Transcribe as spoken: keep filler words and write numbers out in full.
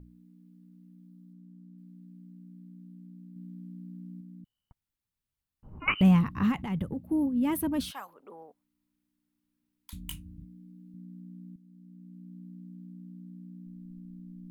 Ɗaya a haɗa da uku ya zama sha huɗu.